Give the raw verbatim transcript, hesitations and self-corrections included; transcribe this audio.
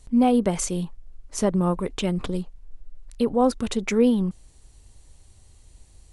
"Nay, Bessie," said Margaret gently. "It was but a dream."